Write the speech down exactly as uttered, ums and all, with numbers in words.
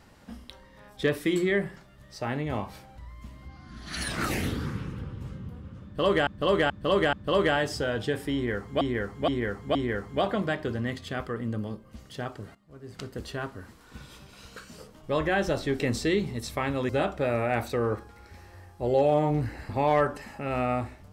Jeff Fee here, signing off. Hello guys, hello guys, hello guys, hello guys, uh, Jeff Fee here, well, here, well, here, well, here. Welcome back to the next chapter in the mo chapter. What is with the chapter? Well guys, as you can see, it's finally up uh, after a long, hard uh,